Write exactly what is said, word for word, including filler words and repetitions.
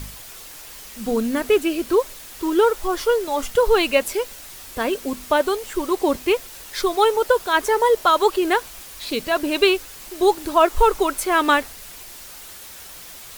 বন্যাতে যেহেতু তুলোর ফসল নষ্ট হয়ে গেছে, তাই উৎপাদন শুরু করতে সময় মতো কাঁচামাল পাবো কিনা সেটা ভেবে বুক ধড়ফড় করছে আমার।